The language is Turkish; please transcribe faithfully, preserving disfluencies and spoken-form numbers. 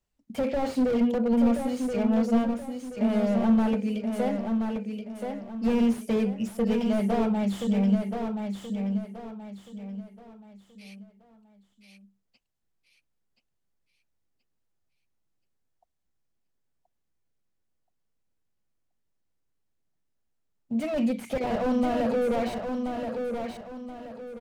tekrar şimdi elimde bulunmasını istiyorum. O yüzden e, onlarla birlikte onlarla birlikte yeni listeyi istedikleri de almayı düşünüyorum. Almayı düşünüyorum. Almayı düşünüyorum. Değil mi? Git gel onlarla uğraş, onlarla uğraş, onlarla uğraş.